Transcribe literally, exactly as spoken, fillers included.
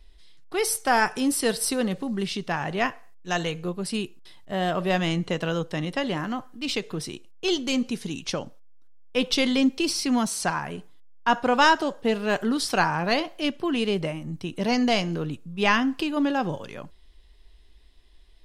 Questa inserzione pubblicitaria, la leggo così, eh, ovviamente tradotta in italiano, dice così: il dentifricio, eccellentissimo assai, approvato per lustrare e pulire i denti, rendendoli bianchi come l'avorio.